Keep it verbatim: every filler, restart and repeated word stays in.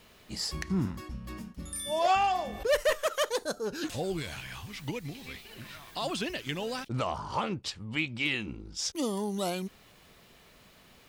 Hmm. Whoa! Oh, yeah, yeah, it was a good movie. I was in it, you know that? The hunt begins. Oh, man.